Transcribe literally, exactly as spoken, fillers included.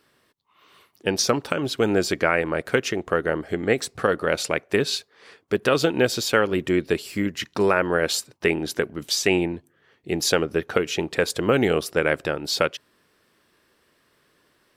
And sometimes when there's a guy in my coaching program who makes progress like this, but doesn't necessarily do the huge glamorous things that we've seen in some of the coaching testimonials that I've done, such